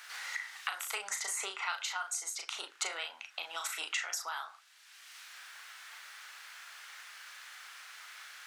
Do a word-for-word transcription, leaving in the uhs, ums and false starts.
and things to seek out chances to keep doing in your future as well.